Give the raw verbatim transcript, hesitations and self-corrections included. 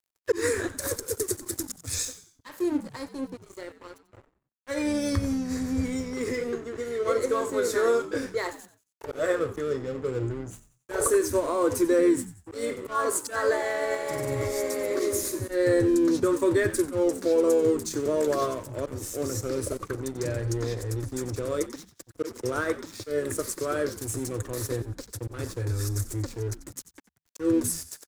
I think I think you deserve one. Hey, you give me one score for sure. Yes. I have a feeling I'm gonna lose. Justice for all today's Eatmouse Challenge. And don't forget to go follow Chihuahua on, on her social media here. And if you enjoy, click like, share, and subscribe to see more content from my channel in the future. Tschüss.